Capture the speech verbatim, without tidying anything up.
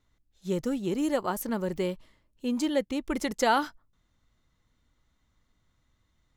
ஏதோ எரியுற வாசன வருதே, இஞ்சின்ல தீ பிடிச்சிடுச்சா?